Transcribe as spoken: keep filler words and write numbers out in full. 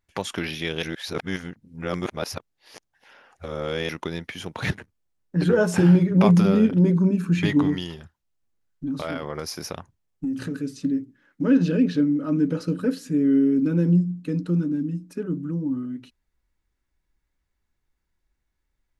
Je pense que j'irai juste la meuf Massa. Euh, et je connais plus son prénom. Je- Ah, c'est Meg- Part Megumi, de Megumi Fushiguro, Megumi. bien sûr. Ouais, voilà, c'est ça. Il est très très stylé. Moi, je dirais que j'aime un de mes persos préf, c'est euh, Nanami, Kento Nanami. Tu sais, le blond euh, qui